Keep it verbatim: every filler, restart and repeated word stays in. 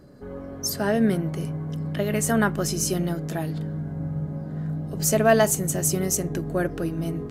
Suavemente, regresa a una posición neutral. Observa las sensaciones en tu cuerpo y mente.